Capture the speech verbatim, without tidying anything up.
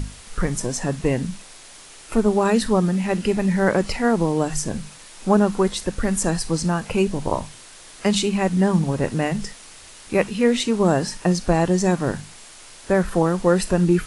Princess had been, for the wise woman had given her a terrible lesson, one of which the princess was not capable, and she had known what it meant. Yet here she was, as bad as ever, therefore worse than before.